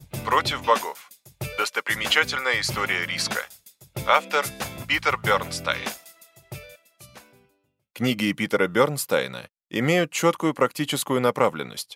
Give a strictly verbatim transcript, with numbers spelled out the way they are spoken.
Против богов. Достопримечательная история риска. Автор Питер Бернстайн. Книги Питера Бернстайна имеют четкую практическую направленность.